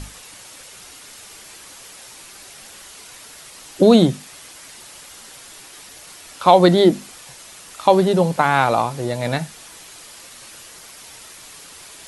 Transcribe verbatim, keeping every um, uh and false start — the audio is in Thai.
อุ้ยเข้าไปที่เข้าไปที่ดวงตาเหรอหรือยังไงนะ